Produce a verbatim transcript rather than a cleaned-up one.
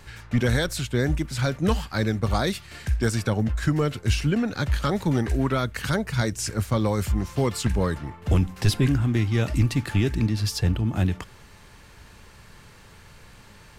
wiederherzustellen, gibt es halt noch einen Bereich, der sich darum kümmert, schlimmen Erkrankungen oder Krankheitsverläufen vorzubeugen. Und deswegen haben wir hier integriert in dieses Zentrum eine